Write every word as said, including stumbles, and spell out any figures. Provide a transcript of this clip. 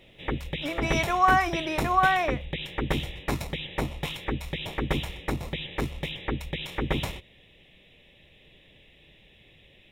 ยินดีด้วยยินดีด้วย